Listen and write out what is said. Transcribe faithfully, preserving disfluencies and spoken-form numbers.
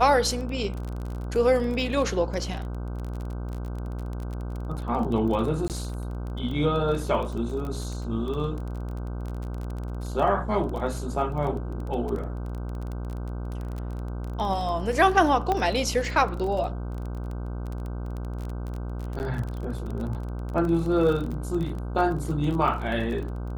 八二新币，折合人民币六十多块钱。那差不多，我这是一个小时是十十二块五还是十三块五欧元？哦，那这样看的话，购买力其实差不多。哎，确实，但就是自己，但自己买